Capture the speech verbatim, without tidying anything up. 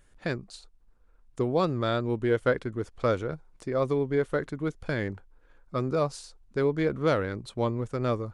Hence, the one man will be affected with pleasure, the other will be affected with pain, and thus they will be at variance one with another.